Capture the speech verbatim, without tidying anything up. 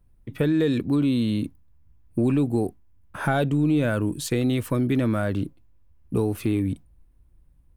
Pellel ɓuri wulugo haa duniyaaru sai ni Fombina Mari dow feewi.